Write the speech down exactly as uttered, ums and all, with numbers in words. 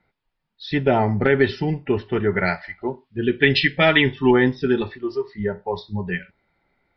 Si dà un breve sunto storiografico delle principali influenze della filosofia postmoderna.